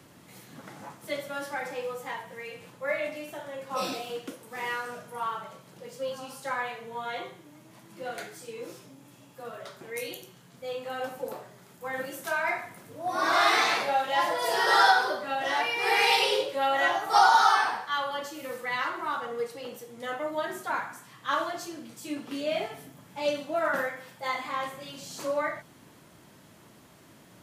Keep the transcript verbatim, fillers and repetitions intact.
Since most of our tables have three, we're going to do something called a round robin, which means you start at one, go to two, go to three, then go to four. Where do we start? One, go to two, go to three, go to four. I want you to round robin, which means number one starts. I want you to give a word that has these short